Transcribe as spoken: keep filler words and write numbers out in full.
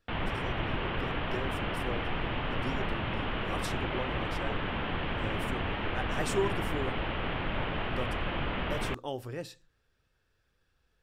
deel van het veld de dingen doen die hartstikke belangrijk zijn. Uh, voor, hij, hij zorgt ervoor dat Edson Alvarez